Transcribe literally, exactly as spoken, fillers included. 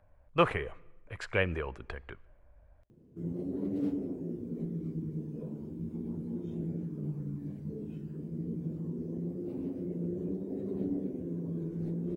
"Look here," exclaimed the old detective.